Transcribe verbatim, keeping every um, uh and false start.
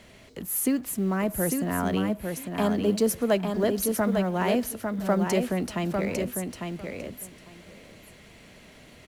It suits my personality, suits my personality. And they just were like and blips from her like life from, her from life, different time from periods. different time periods.